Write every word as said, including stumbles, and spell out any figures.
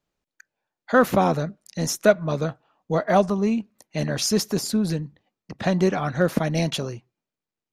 Her father and stepmother were elderly and her sister Susan depended on her financially.